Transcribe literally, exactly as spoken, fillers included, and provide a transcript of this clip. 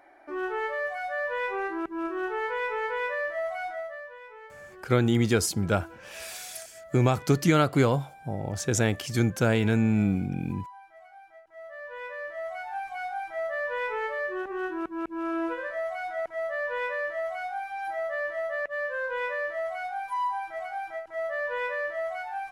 그런 이미지였습니다. 음악도 뛰어났고요. 어, 세상의 기준 따위는